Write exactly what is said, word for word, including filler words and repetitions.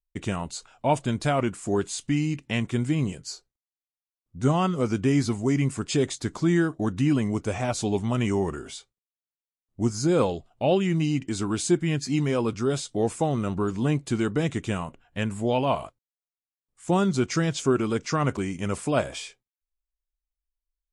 accounts, often touted for its speed and convenience. Gone are the days of waiting for checks to clear or dealing with the hassle of money orders. With Zelle, all you need is a recipient's email address or phone number linked to their bank account, and voila! Funds are transferred electronically in a flash.